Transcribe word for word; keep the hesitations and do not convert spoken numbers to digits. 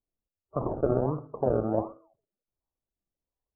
Abstinenz, Koma.